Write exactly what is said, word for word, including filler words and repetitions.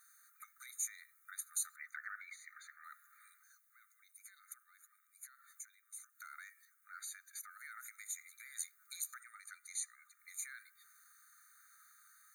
straordinario che invece gli inglesi, gli spagnoli tantissimo negli ultimi dieci anni.